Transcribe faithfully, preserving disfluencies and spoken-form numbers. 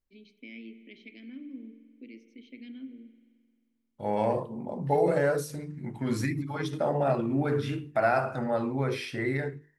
A gente tem aí para chegar na Lua. Por isso você chega na Lua. Ó, uma boa essa, hein? Inclusive, hoje está uma lua de prata, uma lua cheia.